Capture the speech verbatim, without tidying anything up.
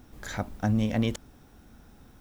ครับอันนี้อันนี้